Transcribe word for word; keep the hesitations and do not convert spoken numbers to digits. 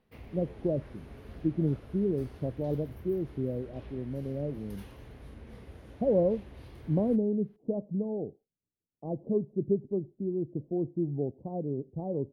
Next question. Speaking of the Steelers, talked a lot about the Steelers today after the Monday night win. Hello, my name is Chuck Noll. I coached the Pittsburgh Steelers to four Super Bowl title, titles